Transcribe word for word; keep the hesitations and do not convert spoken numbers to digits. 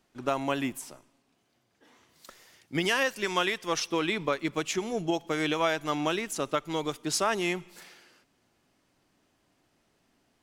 когда молиться. Меняет ли молитва что-либо и почему Бог повелевает нам молиться так много в Писании?